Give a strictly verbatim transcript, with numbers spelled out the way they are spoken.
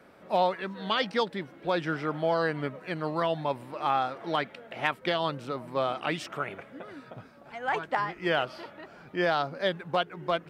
Oh, my guilty pleasures are more in the in the realm of uh, like half gallons of uh, ice cream. I like but, that. Yes, yeah, and but but